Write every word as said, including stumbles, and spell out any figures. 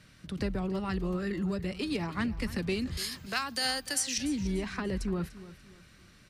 تتابع الوضع الوبائي عن كثب بعد تسجيل حالة وفاة